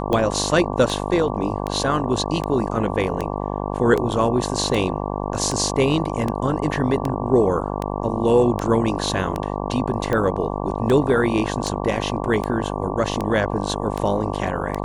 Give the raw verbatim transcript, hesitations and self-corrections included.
While sight thus failed me, sound was equally unavailing, for it was always the same, a sustained and unintermittent roar, a low, droning sound, deep and terrible, with no variations of dashing breakers or rushing rapids or falling cataracts.